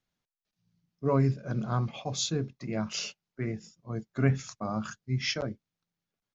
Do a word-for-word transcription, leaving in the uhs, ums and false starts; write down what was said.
Roedd yn amhosib deall beth oedd Gruff bach eisiau.